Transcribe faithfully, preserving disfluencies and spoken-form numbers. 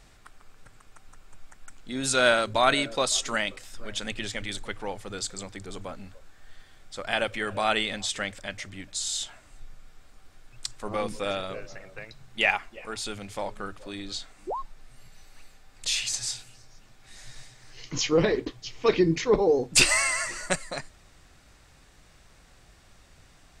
Use uh, body plus strength, which I think you're just going to use a quick roll for this because I don't think there's a button. So add up your body and strength attributes for both. Uh, yeah, Ursiv and Falkirk, please. Jesus. That's right. It's a fucking troll.